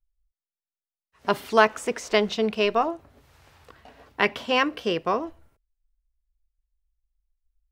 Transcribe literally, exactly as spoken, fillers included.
a flex extension cable, a cam cable,